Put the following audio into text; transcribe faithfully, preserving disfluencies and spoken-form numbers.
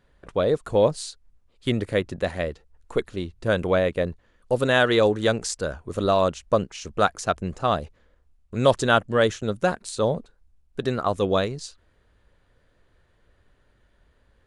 That way, of course. He indicated the head, quickly turned away again, of an airy old youngster with a large bunch of black satin tie. Not in admiration of that sort, but in other ways.